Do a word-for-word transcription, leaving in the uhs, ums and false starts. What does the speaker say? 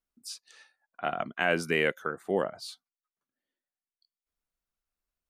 um, as they occur for us.